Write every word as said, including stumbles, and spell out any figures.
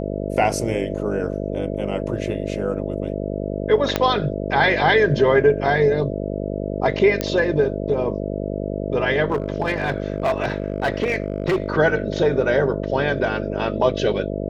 fascinating career, and, and I appreciate you sharing it with me. It was fun. I, I enjoyed it. I uh, I can't say that uh, that I ever planned. Uh, I can't take credit and say that I ever planned on on much of it.